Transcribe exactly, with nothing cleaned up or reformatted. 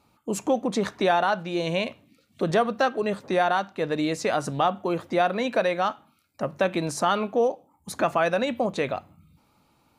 उसको कुछ इख्तियारात दिए हैं, तो जब तक उन इख्तियारात के ज़रिए से असबाब को इख्तियार नहीं करेगा तब तक इंसान को उसका फ़ायदा नहीं पहुँचेगा।